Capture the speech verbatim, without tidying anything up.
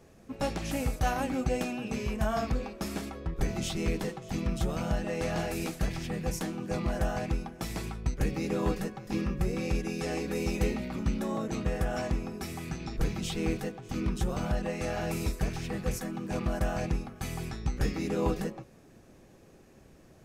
പക്ഷേ താഴുകയില്ലേ നാം പ്രതിഷേധത്തിൻ ജ്വാലയായി കർഷക സംഗമറാലി പ്രതിരോധത്തിൻ വേരിയായി വെയിലേൽക്കുന്നോരുടെ റാലി പ്രതിഷേധത്തിൻ ജ്വാലയായി കർഷക സംഗമറാലി പ്രതിരോധ